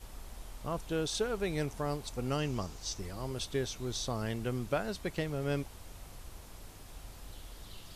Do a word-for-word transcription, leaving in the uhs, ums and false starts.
After serving in France for nine months, the armistice was signed and Baz became a member